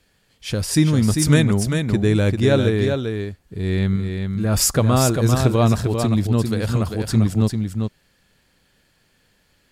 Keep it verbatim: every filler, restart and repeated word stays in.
שעשינו עם עצמנו כדי להגיע להסכמה על איזה חברה אנחנו רוצים לבנות ואיך אנחנו רוצים לבנות.